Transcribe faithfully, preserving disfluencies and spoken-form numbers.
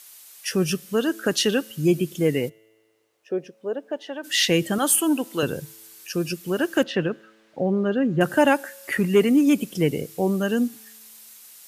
çocukları kaçırıp yedikleri, çocukları kaçırıp şeytana sundukları, çocukları kaçırıp onları yakarak küllerini yedikleri, onların